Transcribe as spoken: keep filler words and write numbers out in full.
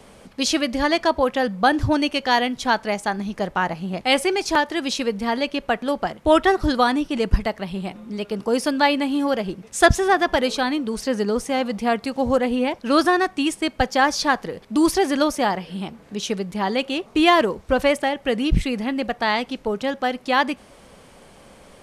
विश्वविद्यालय का पोर्टल बंद होने के कारण छात्र ऐसा नहीं कर पा रहे हैं। ऐसे में छात्र विश्वविद्यालय के पटलों पर पोर्टल खुलवाने के लिए भटक रहे हैं, लेकिन कोई सुनवाई नहीं हो रही। सबसे ज्यादा परेशानी दूसरे जिलों से आए विद्यार्थियों को हो रही है। रोजाना तीस से पचास छात्र दूसरे जिलों से आ रहे हैं। विश्वविद्यालय के P R O professor Pradeep Shridhar ने बताया कि पोर्टल पर क्या दिक्कत